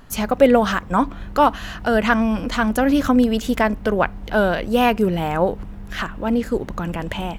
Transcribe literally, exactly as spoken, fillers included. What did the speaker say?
แชก็เป็นโลหะเนาะก็เออทางทางเจ้าหน้าที่เขามีวิธีการตรวจเออแยกอยู่แล้วค่ะว่านี่คืออุปกรณ์การแพทย์